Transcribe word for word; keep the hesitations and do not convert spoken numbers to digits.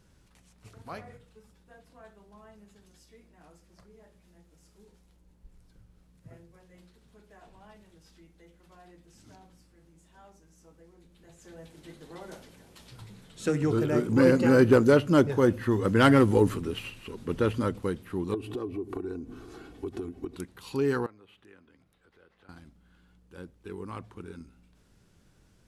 Mike? That's why the line is in the street now, is because we had to connect the school. And when they put that line in the street, they provided the stubs for these houses, so they wouldn't necessarily have to dig the road up again. So you'll connect uh, may, may I, Jeff, that's not yeah. quite true. I mean, I'm going to vote for this, so, but that's not quite true. Those stubs were put in with the with the clear understanding at that time that they were not put in